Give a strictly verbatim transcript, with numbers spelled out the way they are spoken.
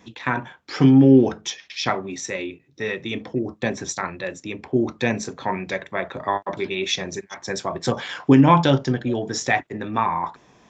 can promote, shall we say, the, the importance of standards, the importance of conduct by obligations in that sense of it. So we're not ultimately overstepping the mark